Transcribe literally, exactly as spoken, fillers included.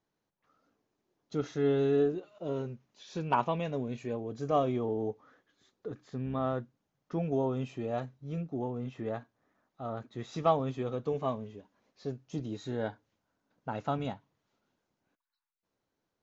就是嗯、呃是哪方面的文学？我知道有呃什么中国文学、英国文学，呃，就西方文学和东方文学，是具体是哪一方面？